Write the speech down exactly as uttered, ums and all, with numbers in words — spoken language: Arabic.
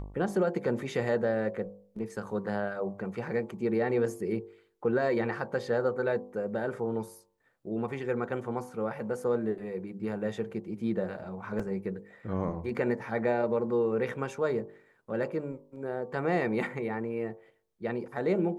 في نفس الوقت كان في شهادة كان نفسي اخدها، وكان في حاجات كتير يعني، بس ايه، كلها يعني، حتى الشهادة طلعت بألف ونص. ومفيش غير مكان في مصر واحد بس هو اللي بيديها، اللي هي شركة ايتيدا او حاجة زي كده. اه. دي كانت حاجة برضو رخمة شوية، ولكن آه، تمام يعني يعني يعني حاليا ممكن